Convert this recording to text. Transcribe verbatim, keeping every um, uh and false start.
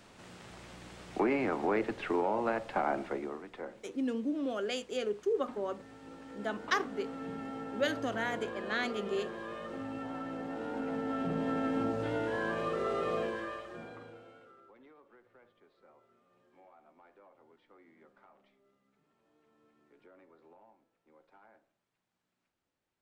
We have waited through all that time for your return. Ina ngummo leyɗele tubakoɓe ngam arde weltorade e nangue ngue. When you have refreshed yourself, Moana, my daughter will show you your couch. Your journey was long. You were tired.